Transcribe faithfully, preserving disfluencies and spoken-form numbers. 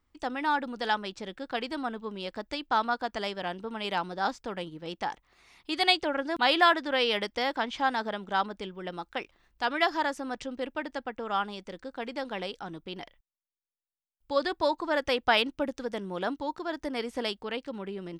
தமிழ்நாடு முதலமைச்சருக்கு கடிதம் அனுப்பும் இயக்கத்தை பாமக தலைவர் அன்புமணி ராமதாஸ் தொடங்கி வைத்தார். இதனைத் தொடர்ந்து மயிலாடுதுறை அடுத்த கன்ஷாநகரம் கிராமத்தில் உள்ள மக்கள் தமிழக அரசு மற்றும் பிற்படுத்தப்பட்டோர் ஆணையத்திற்கு கடிதங்களை அனுப்பினர். பொது போக்குவரத்தை பயன்படுத்துவதன் மூலம் போக்குவரத்து நெரிசலை குறைக்க முடியும் என்று